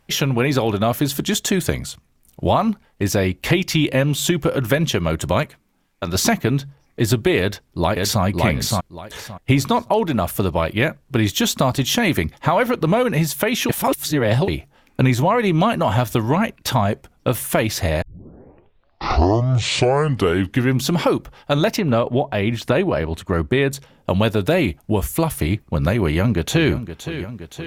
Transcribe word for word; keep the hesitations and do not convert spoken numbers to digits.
when he's old enough is for just two things. One is a K T M Super Adventure motorbike, and the second is a beard like Cy King's. He's not old enough for the bike yet, but he's just started shaving. However, at the moment his facial is healthy, and he's worried he might not have the right type of face hair. Can Cy and Dave give him some hope and let him know at what age they were able to grow beards and whether they were fluffy when they were younger too. Younger too. Younger too.